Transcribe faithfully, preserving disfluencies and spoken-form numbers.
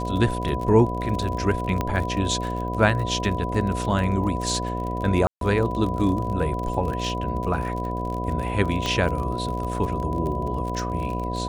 lifted, broke into drifting patches, vanished into thin flying wreaths, and the unveiled lagoon lay polished and black in the heavy shadows at the foot of the wall of trees.